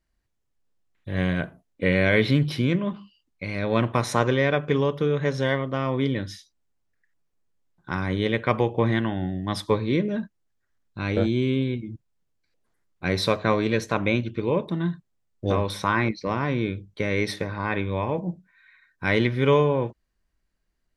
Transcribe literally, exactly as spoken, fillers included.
É, é argentino. É, o ano passado ele era piloto reserva da Williams. Aí ele acabou correndo umas corridas. É. Aí, aí só que a Williams tá bem de piloto, né? Tá o É. Sainz lá, e, que é ex-Ferrari e o Albon. Aí ele virou